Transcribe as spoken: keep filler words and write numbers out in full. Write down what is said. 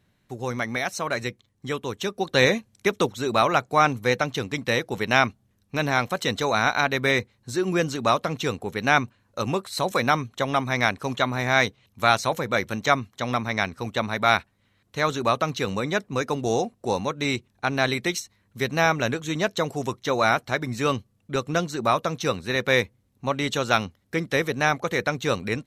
Phục hồi mạnh mẽ sau đại dịch, nhiều tổ chức quốc tế tiếp tục dự báo lạc quan về tăng trưởng kinh tế của Việt Nam. Ngân hàng Phát triển châu Á A D B giữ nguyên dự báo tăng trưởng của Việt Nam ở mức sáu phẩy năm trong năm hai nghìn không trăm hai mươi hai và sáu phẩy bảy phần trăm trong năm hai nghìn không trăm hai mươi ba. Theo dự báo tăng trưởng mới nhất mới công bố của Moody Analytics, Việt Nam là nước duy nhất trong khu vực châu Á-Thái Bình Dương được nâng dự báo tăng trưởng G D P. Moody cho rằng kinh tế Việt Nam có thể tăng trưởng đến